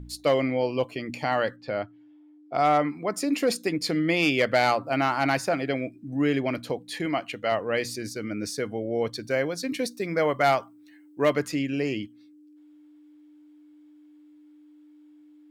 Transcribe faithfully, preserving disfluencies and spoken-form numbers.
Stonewall-looking character. Um, what's interesting to me about, and I, and I certainly don't really want to talk too much about racism and the Civil War today. What's interesting, though, about Robert E. Lee